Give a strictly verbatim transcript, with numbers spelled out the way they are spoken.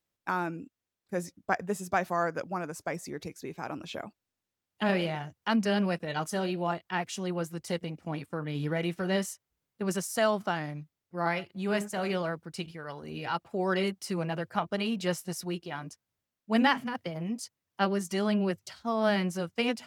Um, because this is by far the, one of the spicier takes we've had on the show. Oh yeah, I'm done with it. I'll tell you what actually was the tipping point for me. You ready for this? It was a cell phone, right? U S Cellular particularly. I ported to another company just this weekend. When that happened, I was dealing with tons of fantastic